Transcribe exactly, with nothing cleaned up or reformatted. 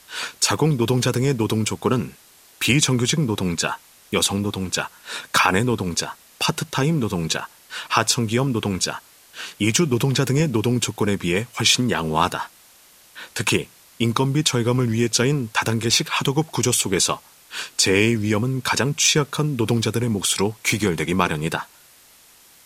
자국 노동자 등의 노동 조건은 비정규직 노동자, 여성 노동자, 간의 노동자, 파트타임 노동자, 하청기업 노동자, 이주 노동자 등의 노동 조건에 비해 훨씬 양호하다. 특히 인건비 절감을 위해 짜인 다단계식 하도급 구조 속에서 재해의 위험은 가장 취약한 노동자들의 몫으로 귀결되기 마련이다.